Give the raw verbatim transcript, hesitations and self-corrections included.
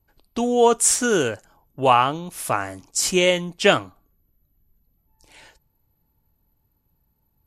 多次往返签证。